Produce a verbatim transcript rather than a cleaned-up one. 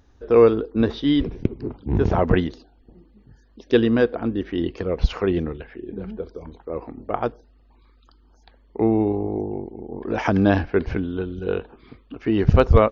النشيد تسعة أبريل. الكلمات عندي في كرار سخرين ولا في دفتر تلقاهم بعد، ولحناه في في في فترة